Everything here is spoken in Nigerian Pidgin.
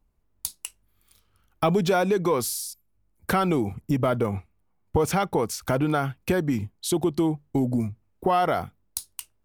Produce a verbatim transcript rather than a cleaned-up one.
Abuja, Lagos, Kano, Ibadan, Port Harcourt, Kaduna, Kebbi, Sokoto, Ogun, Kwara.